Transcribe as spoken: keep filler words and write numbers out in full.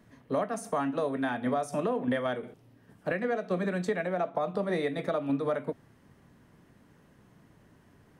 Lotus పాండ్లో ఉన్న నివాసంలో ఉండేవారు. రెండు వేల తొమ్మిది నుంచి రెండు వేల పంతొమ్మిది ఎన్నికల ముందు వరకు